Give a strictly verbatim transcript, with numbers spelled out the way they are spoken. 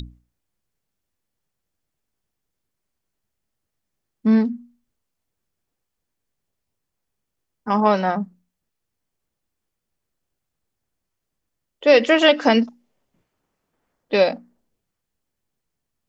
嗯，然后呢？对，就是肯，对，